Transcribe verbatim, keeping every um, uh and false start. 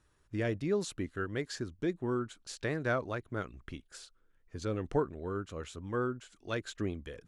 The ideal speaker makes his big words stand out like mountain peaks. His unimportant words are submerged like stream beds.